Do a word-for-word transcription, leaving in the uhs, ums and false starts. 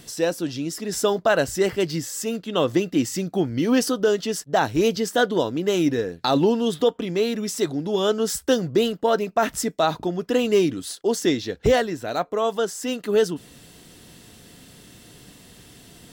Processo de inscrição para cerca de cento e noventa e cinco mil estudantes da rede estadual mineira. Alunos do primeiro e segundo anos também podem participar como treineiros, ou seja, realizar a prova sem que o resultado